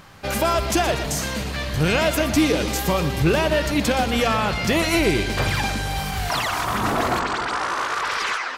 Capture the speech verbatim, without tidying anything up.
Quartett, präsentiert von planet eternia punkt de.